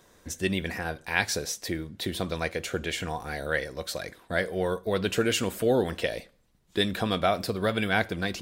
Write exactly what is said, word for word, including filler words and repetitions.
didn't even have access to to something like a traditional I R A, it looks like, right? Or or the traditional four oh one k didn't come about until the Revenue Act of nineteen